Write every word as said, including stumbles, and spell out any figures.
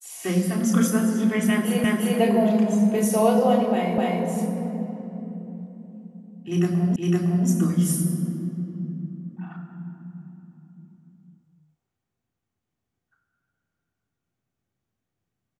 Pensamos com os nossos Li adversários. lida com pessoas ou animais? Lida com lida com os dois.